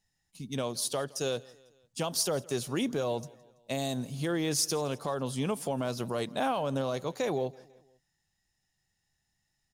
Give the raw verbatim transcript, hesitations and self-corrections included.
you know, start to jumpstart this rebuild. And here he is still in a Cardinals uniform as of right now. And they're like, okay, well,